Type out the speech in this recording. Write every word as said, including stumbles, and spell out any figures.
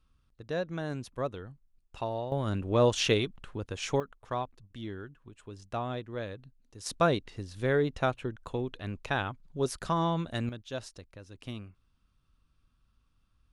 The dead man's brother, tall and well-shaped, with a short-cropped beard which was dyed red, despite his very tattered coat and cap, was calm and majestic as a king.